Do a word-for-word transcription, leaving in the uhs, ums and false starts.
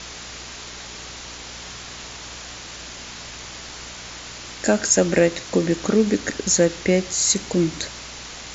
как собрать кубик рубик за пять секунд